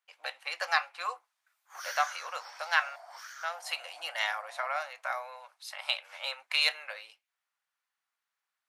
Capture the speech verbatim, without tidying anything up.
bên phía Tuấn Anh trước để tao hiểu được Tuấn Anh nó suy nghĩ như nào, rồi sau đó thì tao sẽ hẹn em Kiên rồi